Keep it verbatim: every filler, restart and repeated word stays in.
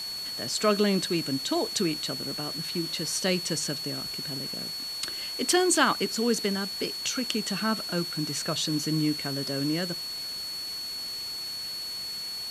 They're struggling to even talk to each other about the future status of the archipelago. It turns out it's always been a bit tricky to have open discussions in New Caledonia. The